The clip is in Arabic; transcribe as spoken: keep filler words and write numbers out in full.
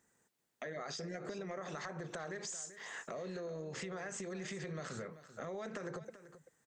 ايوه، عشان انا كل ما اروح لحد بتاع لبس اقول له في مقاسي، يقول لي في في المخزن. هو انت اللي كنت